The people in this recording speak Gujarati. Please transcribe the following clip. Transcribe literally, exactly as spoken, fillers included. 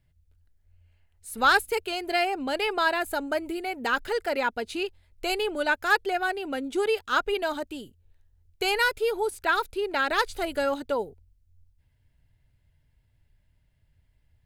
સ્વાસ્થ્ય કેન્દ્રએ મને મારા સંબંધીને દાખલ કર્યા પછી તેની મુલાકાત લેવાની મંજૂરી આપી ન હતી, તેનાથી હું સ્ટાફથી નારાજ થઈ ગયો હતો.